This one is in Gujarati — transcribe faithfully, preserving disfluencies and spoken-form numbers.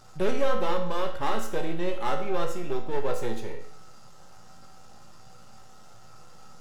ઢૈયા ગામમાં ખાસ કરીને આદિવાસી લોકો વસે છે.